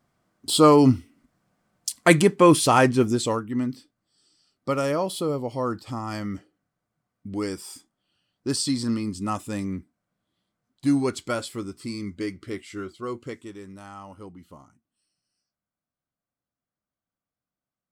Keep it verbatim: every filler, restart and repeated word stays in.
So I get both sides of this argument, but I also have a hard time with this season means nothing. Do what's best for the team, big picture. Throw Pickett in now. He'll be fine.